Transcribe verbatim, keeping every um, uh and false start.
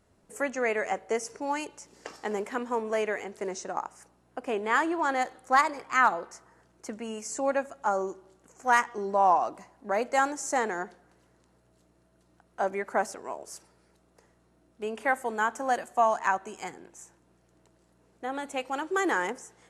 refrigerator at this point and then come home later and finish it off. Okay, now you want to flatten it out to be sort of a flat log right down the center of your crescent rolls. Being careful not to let it fall out the ends. Now I'm going to take one of my knives